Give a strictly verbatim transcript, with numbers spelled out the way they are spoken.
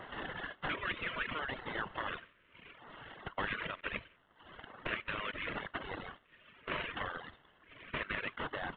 Who are you referring to your part? Or your company? Technology is cool. Firm. Kinetic staff.